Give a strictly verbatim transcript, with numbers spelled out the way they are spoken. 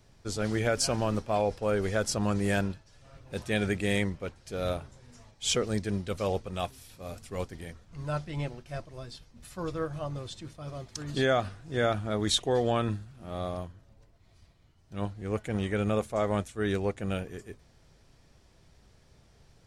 We had some on the power play. We had some on the end at the end of the game, but uh, certainly didn't develop enough uh, throughout the game. Not being able to capitalize further on those two five-on-threes? Yeah, yeah. Uh, we score one. Uh, you know, you're looking, you get another five-on-three, you're looking at it,